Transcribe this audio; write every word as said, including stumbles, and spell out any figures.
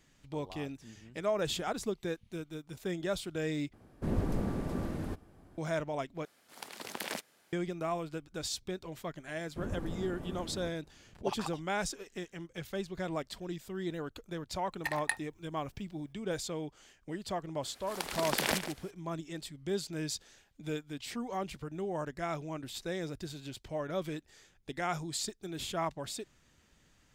book and mm-hmm. and all that shit. I just looked at the the, the thing yesterday. We had about like what billion dollars that that's spent on fucking ads every year. You know what I'm saying? Which wow. is a massive. And, and Facebook had like twenty-three, and they were they were talking about the, the amount of people who do that. So when you're talking about startup costs and people putting money into business, the the true entrepreneur, the guy who understands that this is just part of it. The guy who's sitting in the shop or sitting